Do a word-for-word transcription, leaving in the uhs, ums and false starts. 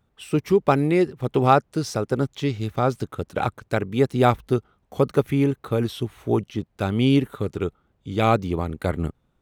سُہ چھُ پننہِ فتوحات تہٕ سلطنت چہِ حفاظتہٕ خٲطرٕ اکھ تربیت یافتہٕ، خۅد کفیل خالصہ فوج چہِ تعمیٖر خٲطرٕ یاد یِوان کرنہٕ۔